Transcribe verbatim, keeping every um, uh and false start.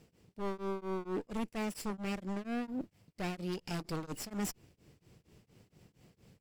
Bu Rita Sumarno dari Adelaide.